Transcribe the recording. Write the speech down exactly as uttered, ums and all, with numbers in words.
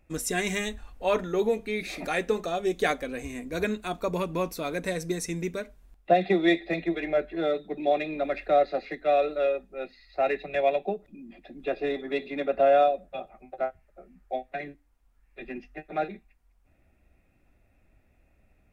समस्याएं हैं और लोगों की शिकायतों का वे क्या कर रहे हैं। गगन, आपका बहुत बहुत स्वागत है एसबीएस हिंदी पर। Thank you Wick, thank you very much. Good morning, नमस्कार, सत श्री अकाल uh, सारे सुनने वालों को। जैसे विवेक जी ने बताया, हमारा ऑनलाइन एजेंसी है हमारी,